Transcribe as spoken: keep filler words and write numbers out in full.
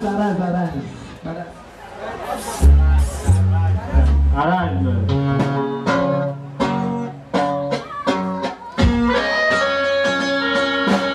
Zaraz, zaraz, zaraz. Aranżuj.